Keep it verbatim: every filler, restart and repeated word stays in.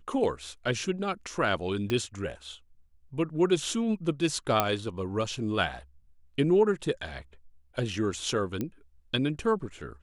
course, I should not travel in this dress, but would assume the disguise of a Russian lad in order to act as your servant and interpreter.